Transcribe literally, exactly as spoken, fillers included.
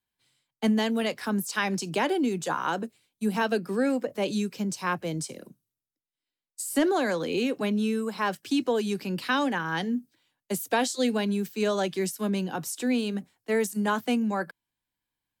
And then when it comes time to get a new job, you have a group that you can tap into. Similarly, when you have people you can count on, especially when you feel like you're swimming upstream, there's nothing more